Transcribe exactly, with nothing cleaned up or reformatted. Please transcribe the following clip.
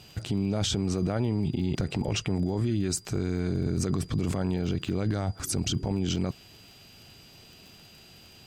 Takim naszym zadaniem i takim oczkiem w głowie jest zagospodarowanie rzeki Lega. Chcę przypomnieć, że na